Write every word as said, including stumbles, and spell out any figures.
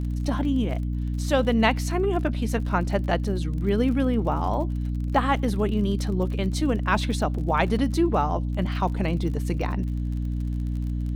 study it. So the next time you have a piece of content that does really, really well, that is what you need to look into and ask yourself, why did it do well and how can I do this again?